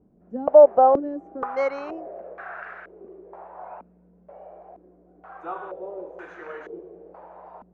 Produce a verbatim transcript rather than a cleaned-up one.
Double bonus for Mitty. Double bonus situation.